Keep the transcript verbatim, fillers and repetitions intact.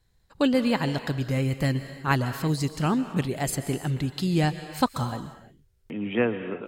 والذي علق بداية على فوز ترامب بالرئاسة الأمريكية فقال: إنجاز